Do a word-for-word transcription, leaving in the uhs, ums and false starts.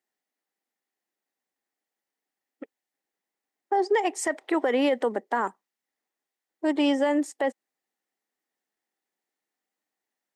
पर उसने एक्सेप्ट क्यों करी ये तो बता, रीजन स्पेसिफिक।